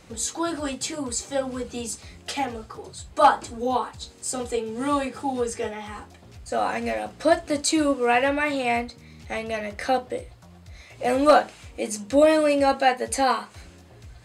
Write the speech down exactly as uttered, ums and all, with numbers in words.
Squiggly two is filled with these chemicals. But watch, something really cool is gonna happen. So I'm gonna put the tube right on my hand and I'm gonna cup it. And look, it's boiling up at the top.